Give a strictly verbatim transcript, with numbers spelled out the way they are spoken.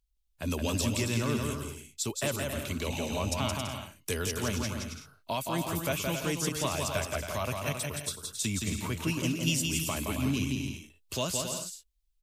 And the ones you get in early, so everyone can go home on time. There's Grainger, offering professional-grade supplies backed by product experts, so you can quickly and easily find what you need. Plus,